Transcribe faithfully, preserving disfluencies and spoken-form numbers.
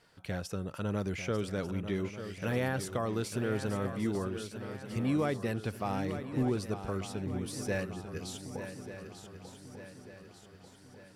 On, on other shows that we do, and I ask our listeners and our viewers, can you identify who was the person who said this quote?